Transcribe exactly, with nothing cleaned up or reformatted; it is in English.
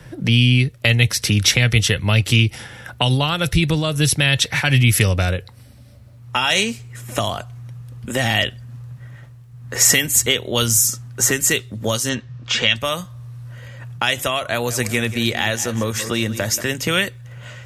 the N X T Championship. Mikey, a lot of people love this match. How did you feel about it? I thought that since it was since it wasn't Ciampa, I thought I wasn't going to be as emotionally invested into it.